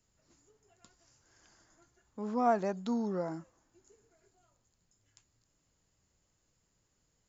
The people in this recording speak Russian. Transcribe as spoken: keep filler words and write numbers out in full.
валя дура